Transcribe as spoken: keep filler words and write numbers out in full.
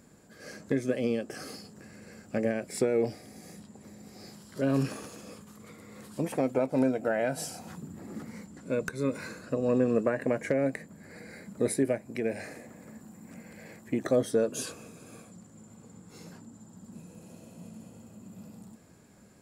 There's the ant I got. So um, I'm just going to dump them in the grass because uh, I don't want them in the back of my truck. Let's see if I can get a few close-ups.